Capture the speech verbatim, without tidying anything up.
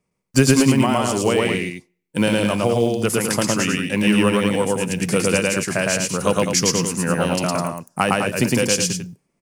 this, this many miles away and then in a whole different country and you're running an orphanage because that's your passion for helping children from your hometown. I, I think that should